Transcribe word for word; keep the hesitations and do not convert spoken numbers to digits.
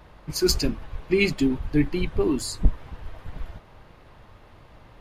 System, please do the T-pose.